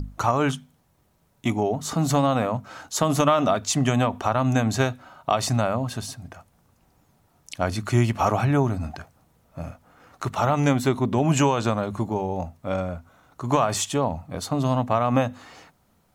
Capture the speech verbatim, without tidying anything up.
가을이고 선선하네요. 선선한 아침 저녁 바람 냄새 아시나요? 하셨습니다. 아직 그 얘기 바로 하려고 그랬는데. 예. 그 바람 냄새 그거 너무 좋아하잖아요. 그거. 예. 그거 아시죠? 예. 선선한 바람에